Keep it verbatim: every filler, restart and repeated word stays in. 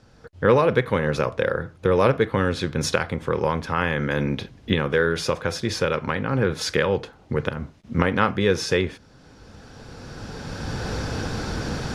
There are a lot of Bitcoiners out there. There are a lot of Bitcoiners who've been stacking for a long time, and you know their self-custody setup might not have scaled with them, might not be as safe.